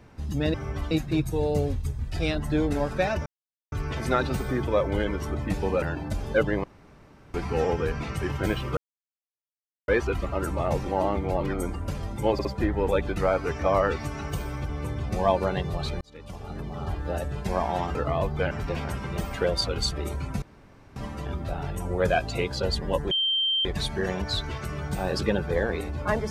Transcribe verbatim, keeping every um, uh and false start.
many people can't do nor fathom. It's not just the people that win, it's the people that are everyone the goal. They, they finish the race. It's one hundred miles long, longer than most of those people like to drive their cars. We're all running the Western States one hundred mile, but we're all on They're out there. a different you know, trail, so to speak. And uh, you know, where that takes us, what we experience uh, is going to vary. I'm just